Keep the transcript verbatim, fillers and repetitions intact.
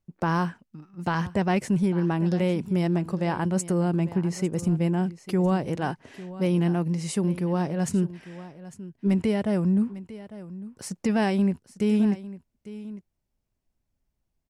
bare var. Der var ikke sådan helt vildt mange lag med, at man kunne være andre steder, man kunne lige se, hvad sine venner gjorde, eller hvad en eller anden organisation gjorde, eller sådan. Men det er der jo nu. Så det var egentlig, det er egentlig,